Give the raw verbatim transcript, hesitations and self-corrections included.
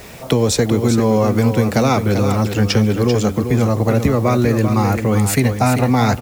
Segue quello avvenuto in Calabria, dove un altro incendio doloso ha colpito la cooperativa Valle del Marro, e infine a Armacchi,